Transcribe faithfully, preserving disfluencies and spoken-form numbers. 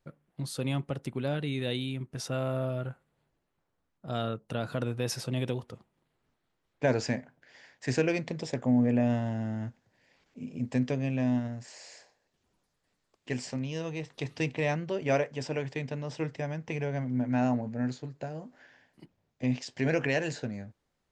un sonido en particular y de ahí empezar a trabajar desde ese sonido que te gustó. Claro, sí. Sí, eso es lo que intento hacer, como que la... i- Intento que las... que el sonido que, que estoy creando, y ahora, y eso es lo que estoy intentando hacer últimamente, creo que me, me ha dado muy buen resultado, es primero crear el sonido.